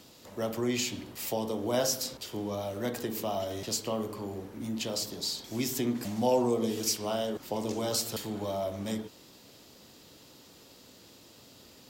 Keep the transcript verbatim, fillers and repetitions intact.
reparation for the West to uh, rectify historical injustice. We think morally it's right for the West to uh, make